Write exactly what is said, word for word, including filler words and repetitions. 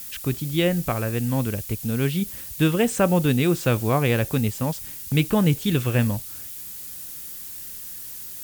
quotidienne par l'avènement de la technologie devrait s'abandonner au savoir et à la connaissance, mais qu'en est-il vraiment ?